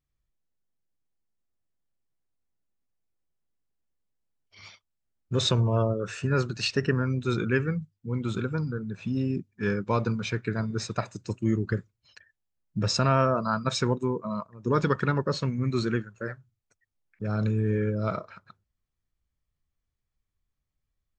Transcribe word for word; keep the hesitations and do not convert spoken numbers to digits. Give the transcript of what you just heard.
بص، هما في ناس بتشتكي من ويندوز إليفن ويندوز إليفن لان في آه، بعض المشاكل يعني لسه تحت التطوير وكده. بس انا انا عن نفسي برضو، انا أنا دلوقتي بكلمك اصلا من ويندوز إليفن، فاهم يعني. آه،